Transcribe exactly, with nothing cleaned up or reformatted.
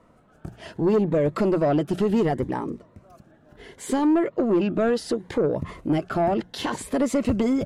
Wilbur kunde vara lite förvirrad ibland. Summer och Wilbur såg på när Carl kastade sig förbi